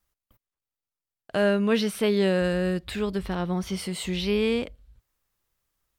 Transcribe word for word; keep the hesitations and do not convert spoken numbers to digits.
Heu, moi j'essaye, heu, toujours de faire avancer ce sujet